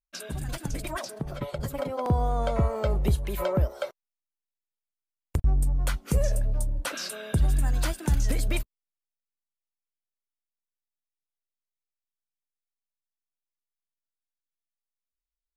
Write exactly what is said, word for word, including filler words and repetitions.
Let's make a new uh, bitch be for real. Bitch be.